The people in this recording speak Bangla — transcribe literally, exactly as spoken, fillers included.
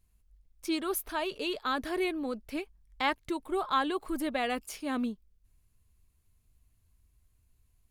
চিরস্থায়ী এই আঁধারের মধ্যে এক টুকরো আলো খুঁজে বেড়াচ্ছি আমি।